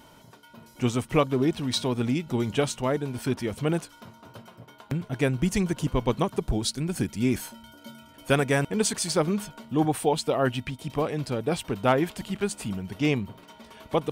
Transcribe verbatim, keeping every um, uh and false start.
Joseph plugged away to restore the lead, going just wide in the thirtieth minute. Again beating the keeper but not the post in the thirty-eighth. Then again in the sixty-seventh, Lobo forced the R G P keeper into a desperate dive to keep his team in the game. But the